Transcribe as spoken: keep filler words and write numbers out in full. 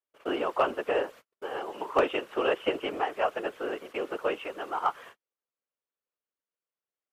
是有关这个呃我们汇选除了现金买票，这个是一定是汇选的嘛哈。